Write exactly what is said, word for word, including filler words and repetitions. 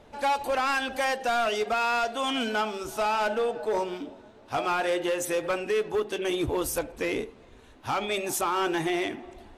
का कुरान कहता इबादुन अमसालुकुम, हमारे जैसे बंदे बुत नहीं हो सकते, हम इंसान हैं।